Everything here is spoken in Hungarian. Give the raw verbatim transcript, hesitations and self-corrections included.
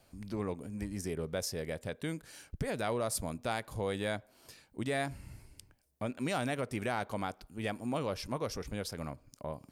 dolog, izéről beszélgethetünk. Például azt mondták, hogy ugye a, mi a negatív reálkamat, ugye magas, magasos Magyarországon a, a